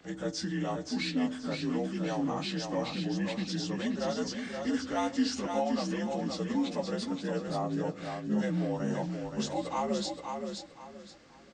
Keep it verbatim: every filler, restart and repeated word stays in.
Rekacili pušni, zažilovljenja v naši splošni bolnišnici Slovenj Gradec in hkrati strokovna mentorica društva, brez katere pravijo ne morejo. Gospod Alojz,